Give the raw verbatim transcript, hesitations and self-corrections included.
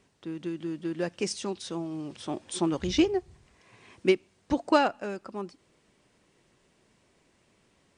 de, de, de, de la question de son, son, son origine. Mais pourquoi, euh, comment dire,